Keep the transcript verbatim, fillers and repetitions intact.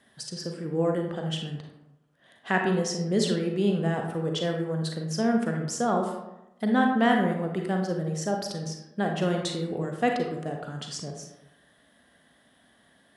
justice of reward and punishment, happiness and misery being that for which everyone is concerned for himself, and not mattering what becomes of any substance not joined to or affected with that consciousness.